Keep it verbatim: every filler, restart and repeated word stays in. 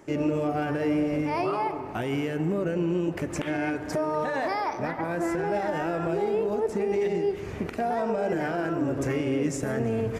علي أي مرن كتاكتو مع السلامة يوتلي كامنا متيساني